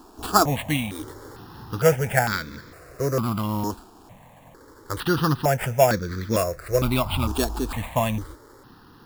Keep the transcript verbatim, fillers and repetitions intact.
travel speed, because we can. I'm still trying to find survivors as well, because one of the optional objectives is find